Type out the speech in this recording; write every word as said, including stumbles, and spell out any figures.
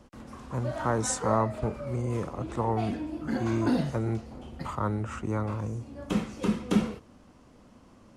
An phaisa hmuhmi a tlawm i an phan hria ngai.